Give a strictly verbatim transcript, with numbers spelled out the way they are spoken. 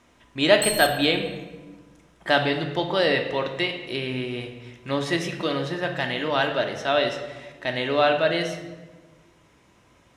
Mira que también, cambiando un poco de deporte, eh, no sé si conoces a Canelo Álvarez, ¿sabes? Canelo Álvarez